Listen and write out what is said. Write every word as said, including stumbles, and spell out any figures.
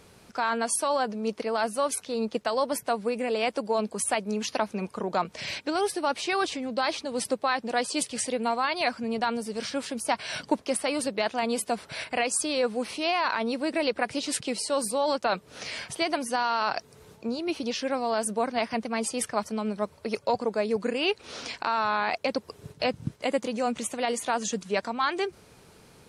Анна Соло, Дмитрий Лазовский и Никита Лобостов выиграли эту гонку с одним штрафным кругом. Белорусы вообще очень удачно выступают на российских соревнованиях. На недавно завершившемся Кубке Союза биатлонистов России в Уфе они выиграли практически все золото. Следом за ними финишировала сборная Ханты-Мансийского автономного округа Югры. Эту, этот регион представляли сразу же две команды.